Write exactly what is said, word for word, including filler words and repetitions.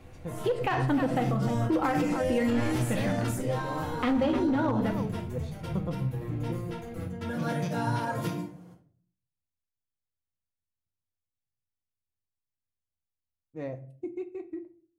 He's got some disciples who are experienced fishermen, and they know that. Yeah.